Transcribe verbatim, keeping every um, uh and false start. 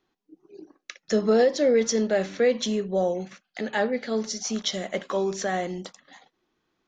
The words were written by Fred U. Wolfe, an agriculture teacher at Gold Sand.